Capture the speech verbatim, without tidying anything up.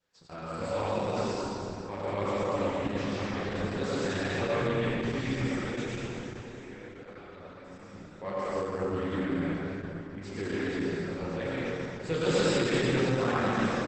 So this is